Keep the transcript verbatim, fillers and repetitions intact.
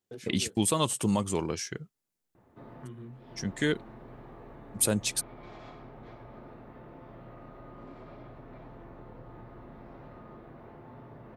E, iş bulsan da tutunmak zorlaşıyor. Hı hı. Çünkü sen çıksan